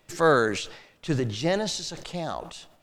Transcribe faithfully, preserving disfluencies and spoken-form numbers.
refers to the Genesis account